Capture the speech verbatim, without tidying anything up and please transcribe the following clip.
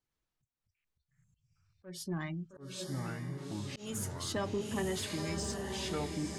Verse nine. Verse nine. Verse These nine. shall be punished with. These shall be